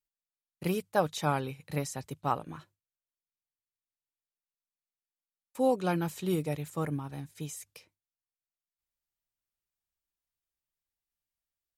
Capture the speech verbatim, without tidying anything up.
Rita och Charlie reser till Palma. Fåglarna flyger i form av en fisk.